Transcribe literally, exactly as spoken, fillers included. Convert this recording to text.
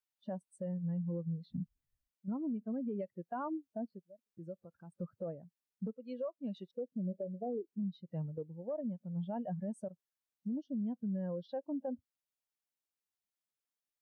час це найголовніше. З вами Мікамедія «Як ти там» та четвертий епізод подкасту «Хто я?». До подій жовтня, якщо чесно, ми планували інші теми до обговорення, та, на жаль, агресор змушує міняти не лише контент